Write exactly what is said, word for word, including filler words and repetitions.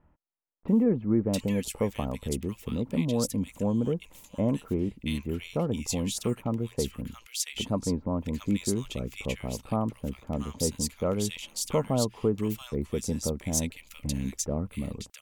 Tinder is revamping Tinder its profile revamping pages its profile to make them more informative and create easier starting points for conversations. The company is launching features like profile prompts as conversation starters, profile quizzes, basic info tags, and dark mode.